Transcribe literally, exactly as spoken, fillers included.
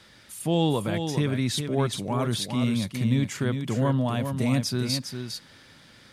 full of full activity, of activity, sports, sports, water skiing, water skiing, a canoe trip, canoe dorm trip, life, dorm dances. Life, dances.